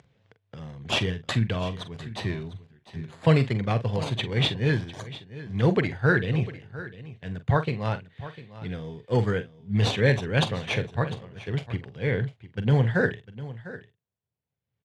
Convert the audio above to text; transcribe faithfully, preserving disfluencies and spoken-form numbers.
Um, she had two dogs with her too. And the funny thing about the whole situation is, is nobody heard anything. And the parking lot, you know, over at Mister Ed's, the restaurant, I shared the parking lot, there was people there, but no one heard it. But no one heard it.